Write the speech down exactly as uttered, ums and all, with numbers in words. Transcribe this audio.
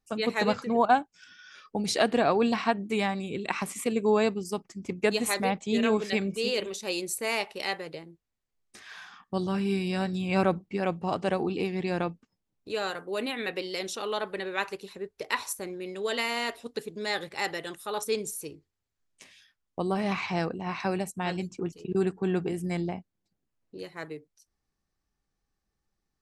فانا يا كنت حبيبتي ب- مخنوقة ومش قادرة اقول لحد يعني الاحاسيس اللي جوايا بالظبط. انت يا بجد حبيبتي سمعتيني ربنا كبير، وفهمتيني. مش هينساكي ابدا. والله يعني يا رب يا رب، هقدر اقول ايه غير يا رب. يا رب ونعمة بالله، ان شاء الله ربنا بيبعت لك يا حبيبتي احسن منه، ولا تحطي في دماغك ابدا، خلاص انسي. والله هحاول هحاول اسمع اللي انت حبيبتي. قلتيه لي كله بإذن الله. يا حبيبتي.